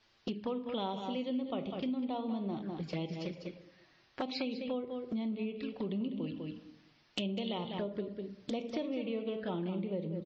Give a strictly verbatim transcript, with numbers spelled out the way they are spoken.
ഇപ്പോൾ ക്ലാസ്സിലിരുന്ന് പഠിക്കുന്നുണ്ടാവുമെന്ന് വിചാരിച്ചു. പക്ഷെ ഇപ്പോൾ ഞാൻ വീട്ടിൽ കുടുങ്ങിപ്പോയി. എന്റെ ലാപ്ടോപ്പിൽ ലെക്ചർ വീഡിയോകൾ കാണേണ്ടി വരുന്നു.